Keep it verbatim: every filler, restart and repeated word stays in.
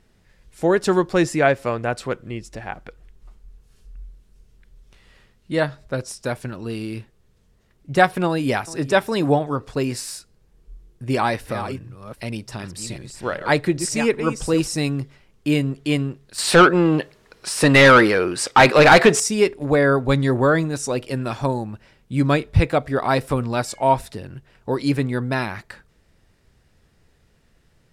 For it to replace the iPhone, that's what needs to happen. Yeah, that's definitely, definitely, yes. It definitely won't replace the iPhone anytime soon. Right. I could see it replacing in in certain scenarios. I like I could see it where when you're wearing this like in the home, you might pick up your iPhone less often, or even your Mac.